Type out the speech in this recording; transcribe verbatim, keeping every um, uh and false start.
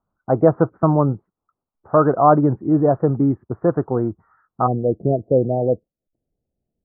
I guess if someone's target audience is S M B specifically, um, they can't say, now let's